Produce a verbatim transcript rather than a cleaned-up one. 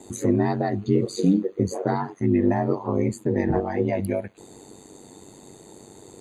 Ensenada Gypsy está en el lado oeste de la bahía York.